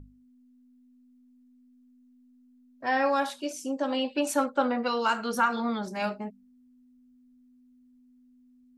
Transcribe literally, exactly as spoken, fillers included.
É, eu acho que sim, também pensando também pelo lado dos alunos, né? Eu